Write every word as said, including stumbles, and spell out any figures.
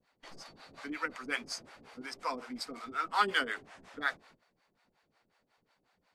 and it represents this part of East London. And I know that